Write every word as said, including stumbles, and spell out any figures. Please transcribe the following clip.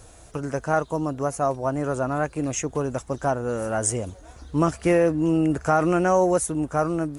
د کار کوم دوه سوه افغانۍ روزانه راکړي نو شکر د خپل کار راضي یم. مخکې کارونه نه وو، اوس کارونه